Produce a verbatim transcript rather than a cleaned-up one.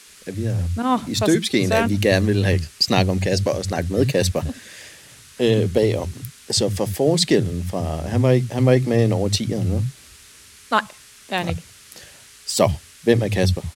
at vi har Nå, i støbeskeen, at vi gerne vil have snakke om Kasper og snakke med Kasper øh, bagom. Så for forskellen fra... Han var ikke, han var ikke med en over tieren, nu? Nej, det er han ikke. Så, hvem er Kasper?